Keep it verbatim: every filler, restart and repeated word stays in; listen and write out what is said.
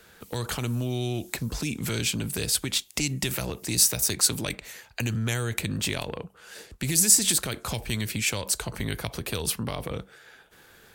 or a kind of more complete version of this, which did develop the aesthetics of like an American giallo, because this is just like copying a few shots, copying a couple of kills from Bava.